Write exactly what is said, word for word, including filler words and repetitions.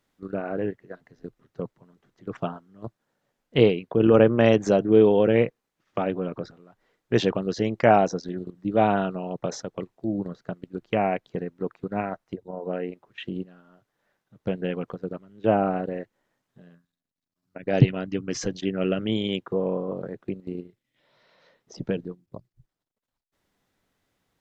cellulare, perché anche se purtroppo non tutti lo fanno, e in quell'ora e mezza, due ore, fai quella cosa là. Invece quando sei in casa, sei sul divano, passa qualcuno, scambi due chiacchiere, blocchi un attimo, vai in cucina a prendere qualcosa da mangiare, eh, magari mandi un messaggino all'amico e quindi si perde un po'.